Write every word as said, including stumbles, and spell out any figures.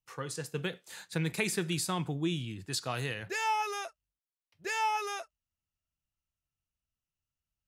processed a bit. So in the case of the sample we use, this guy here,